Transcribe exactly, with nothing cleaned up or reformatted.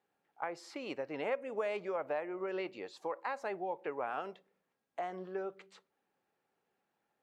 I see that in every way you are very religious, for as I walked around and looked,